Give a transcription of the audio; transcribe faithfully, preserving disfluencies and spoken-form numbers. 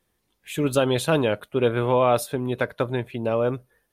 "Wśród zamieszania, które wywołała swym nietaktownym finałem."